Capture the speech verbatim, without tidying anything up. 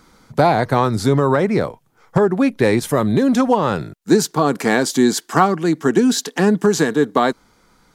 Back on Zoomer Radio. Heard weekdays from noon to one. This podcast is proudly produced and presented by